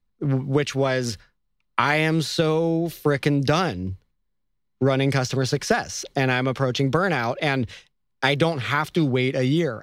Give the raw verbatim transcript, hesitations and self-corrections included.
which was, I am so frickin' done running customer success and I'm approaching burnout and I don't have to wait a year.